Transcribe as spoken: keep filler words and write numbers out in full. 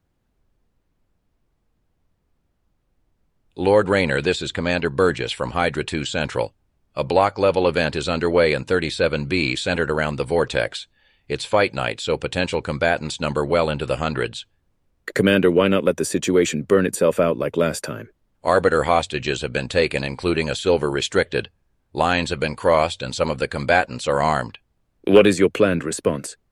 Lord Raynor, this is Commander Burgess from Hydra two Central. A block-level event is underway in thirty-seven B, centered around the Vortex. It's fight night, so potential combatants number well into the hundreds. Commander, why not let the situation burn itself out like last time? Arbiter hostages have been taken, including a Silver Restricted. Lines have been crossed, and some of the combatants are armed. What is your planned response?